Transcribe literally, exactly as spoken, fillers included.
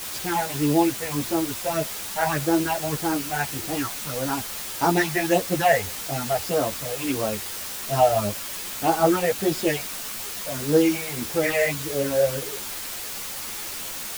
kind of as he wanted to on some of the stuff. I have done that more times than I can count. So, and I, I may do that today uh, myself. So anyway, uh, I, I really appreciate uh, Lee and Craig uh,